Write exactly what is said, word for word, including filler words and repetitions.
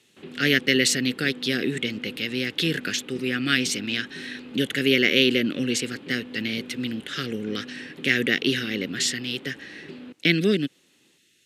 Ajatellessani kaikkia yhdentekeviä, kirkastuvia maisemia, jotka vielä eilen olisivat täyttäneet minut halulla käydä ihailemassa niitä, en voinut